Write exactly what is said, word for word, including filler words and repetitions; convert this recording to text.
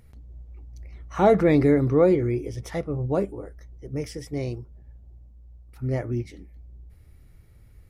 Hardanger embroidery is a type of whitework that makes its name from that region.